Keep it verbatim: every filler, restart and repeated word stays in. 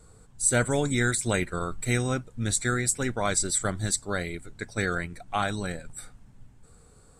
Several years later, Caleb mysteriously rises from his grave, declaring, "I live."